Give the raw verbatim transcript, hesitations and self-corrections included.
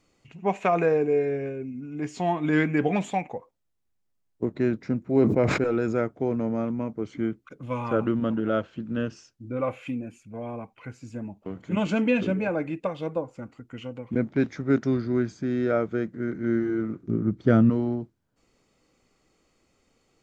Je peux pas faire les, les, les sons, les, les bons sons, quoi. Ok, tu ne pourrais pas faire les accords normalement parce que ça Voilà, demande de la fitness. de la finesse, voilà, précisément. Ok, Sinon, j'aime bien, je j'aime bien vois. la guitare, j'adore, c'est un truc que j'adore. Mais peut-être tu peux toujours essayer avec euh, euh, le piano.